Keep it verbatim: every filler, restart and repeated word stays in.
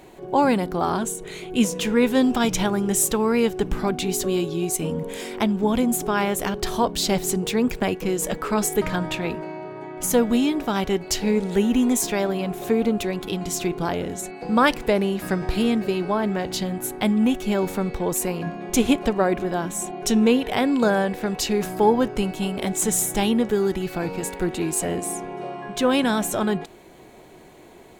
or in a glass, is driven by telling the story of the produce we are using and what inspires our top chefs and drink makers across the country. So we invited two leading Australian food and drink industry players, Mike Benny from P and V Wine Merchants and Nick Hill from Porcine, to hit the road with us, to meet and learn from two forward-thinking and sustainability-focused producers. Join us on a